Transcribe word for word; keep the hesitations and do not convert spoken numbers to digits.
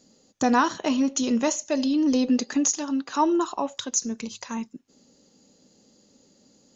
Danach erhielt die in West-Berlin lebende Künstlerin kaum noch Auftrittsmöglichkeiten.